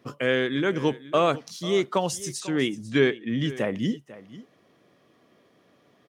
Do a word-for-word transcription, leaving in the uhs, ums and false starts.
euh, le groupe A qui est constitué de l'Italie,